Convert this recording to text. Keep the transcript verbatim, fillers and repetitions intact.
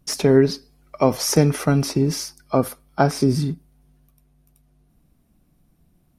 Sisters of Saint Francis of Assisi.